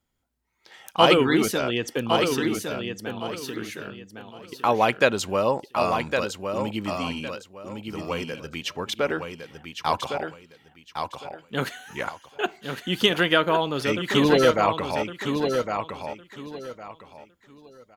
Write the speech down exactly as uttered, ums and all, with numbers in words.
Although I agree recently with that. it's been my city. Recently it's been my city. Sure. I like that as well. I like that as well. Let me give you the um, let me give you the way that the beach works better. The way that the beach works better. Alcohol. Okay. Yeah. Alcohol. You can't drink alcohol in those other. A cooler of alcohol. A cooler of alcohol. Cooler of alcohol. Cooler of alcohol.